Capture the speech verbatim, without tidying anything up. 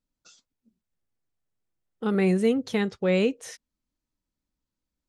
Amazing. Can't wait.